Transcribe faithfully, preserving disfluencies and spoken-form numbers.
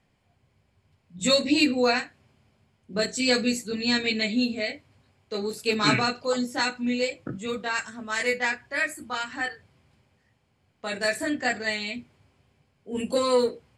जो भी हुआ, बच्ची अब इस दुनिया में नहीं है, तो उसके माँ बाप को इंसाफ मिले। जो डा, हमारे डॉक्टर्स बाहर प्रदर्शन कर रहे हैं, उनको